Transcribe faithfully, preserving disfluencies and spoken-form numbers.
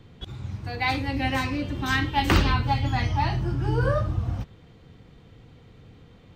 तो गाइस मैं घर आ गई, तूफान पहले यहाँ पे आके बैठा है।